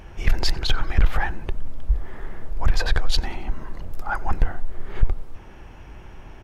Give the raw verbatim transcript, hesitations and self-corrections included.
He even seems to have made a friend. What is this goat's name, I wonder?